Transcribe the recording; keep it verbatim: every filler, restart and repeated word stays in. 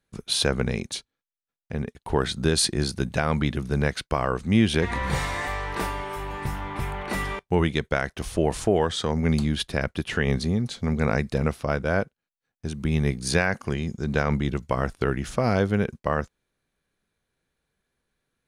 seven eighths. And of course, this is the downbeat of the next bar of music, where we get back to four four. So I'm going to use tab to transient, and I'm going to identify that as being exactly the downbeat of bar thirty-five, and at bar